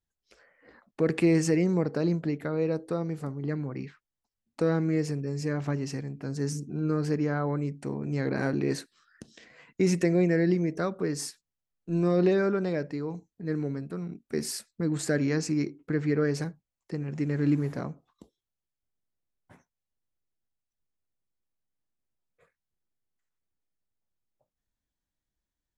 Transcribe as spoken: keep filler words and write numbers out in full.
Porque ser inmortal implica ver a toda mi familia morir, toda mi descendencia fallecer, entonces no sería bonito ni agradable eso. Y si tengo dinero ilimitado, pues no le veo lo negativo en el momento, n- pues me gustaría, si prefiero esa, tener dinero ilimitado.